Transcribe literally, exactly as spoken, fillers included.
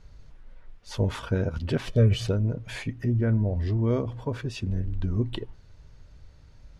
Son frère Jeff Nelson fut également joueur professionnel de hockey.